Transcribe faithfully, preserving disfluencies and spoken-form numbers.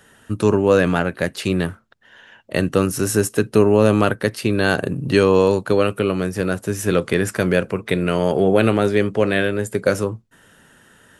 un turbo de marca china. Entonces, este turbo de marca china, yo, qué bueno que lo mencionaste si se lo quieres cambiar porque no, o bueno, más bien poner en este caso.